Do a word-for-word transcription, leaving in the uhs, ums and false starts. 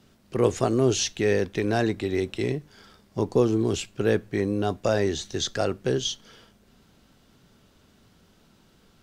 Προφανώς και την άλλη Κυριακή ο κόσμος πρέπει να πάει στις κάλπες